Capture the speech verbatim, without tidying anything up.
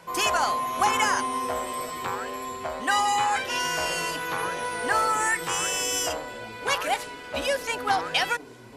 T-Bow, wait up! Norky! Norky! Wicket, do you think we'll ever...